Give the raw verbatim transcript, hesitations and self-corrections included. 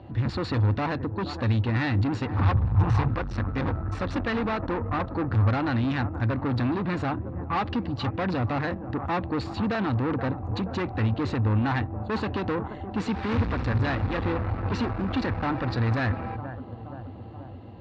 भैंसों से होता है तो कुछ तरीके हैं जिनसे आप इनसे बच सकते हो। सबसे पहली बात तो आपको घबराना नहीं है। अगर कोई जंगली भैंसा आपके पीछे पड़ जाता है तो आपको सीधा ना दौड़कर चिक-चिक तरीके से दौड़ना है। हो सके तो किसी पेड़ पर चढ़ जाए या फिर किसी ऊंची चट्टान पर चले जाए।